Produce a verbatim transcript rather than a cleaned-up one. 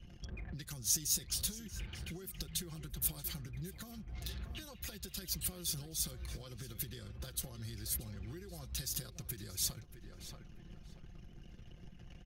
Nikon Z six two with the two hundred to five hundred Nikon, and I played to take some photos and also quite a bit of video. That's why I'm here this morning. I really want to test out the video. So, video, so.